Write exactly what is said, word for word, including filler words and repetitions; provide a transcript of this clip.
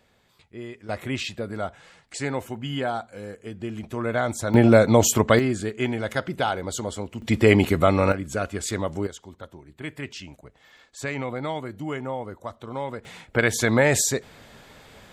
e la crescita della xenofobia eh, e dell'intolleranza nel nostro paese e nella capitale, ma insomma sono tutti temi che vanno analizzati assieme a voi ascoltatori. tre tre cinque sei nove nove due nove quattro nove per sms.